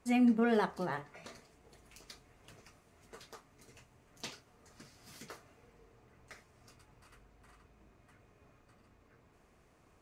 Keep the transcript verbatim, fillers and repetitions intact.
Sing bulaklak.